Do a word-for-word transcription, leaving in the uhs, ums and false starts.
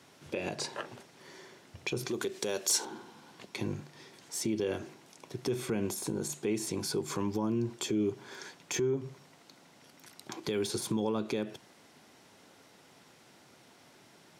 bad. Just look at that. You can see the, the difference in the spacing. So from one to two, there is a smaller gap.